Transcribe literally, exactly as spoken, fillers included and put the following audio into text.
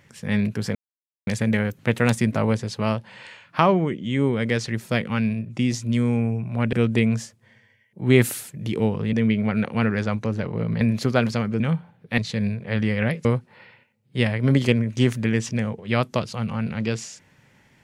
and to and the Petronas Twin Towers as well. How would you, I guess, reflect on these new model buildings with the old? You know, being one one of the examples that were and Sultan Abdul Samad mentioned earlier, right? So, yeah, maybe you can give the listener your thoughts on, on I guess,